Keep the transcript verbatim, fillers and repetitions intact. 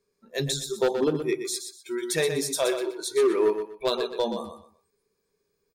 enters the Bob Olympics to retain his title as Hero of Planet Bomber.